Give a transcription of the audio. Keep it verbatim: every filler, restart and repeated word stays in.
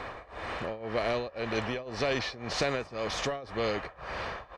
of the Alsatian Senate of Strasbourg.